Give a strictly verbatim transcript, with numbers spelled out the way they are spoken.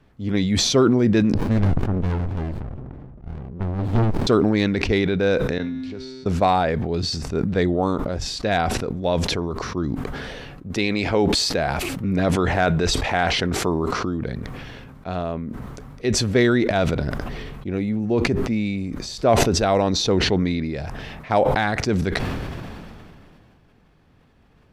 you know, you certainly didn't certainly indicated it, and just the vibe was that they weren't a staff that loved to recruit. Danny Hope's staff never had this passion for recruiting. Um, it's very evident. You know, you look at the stuff that's out on social media, how active the